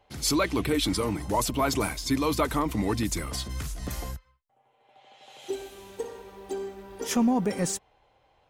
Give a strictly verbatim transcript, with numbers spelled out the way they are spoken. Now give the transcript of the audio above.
Select locations only. While supplies last. See Lowe's dot com for more details. شما به